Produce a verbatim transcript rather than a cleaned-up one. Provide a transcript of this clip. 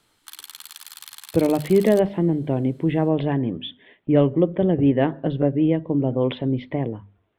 Però la fira de sant Antoni pujava els ànims, i el glop de la vida es bevia com la dolça mistela.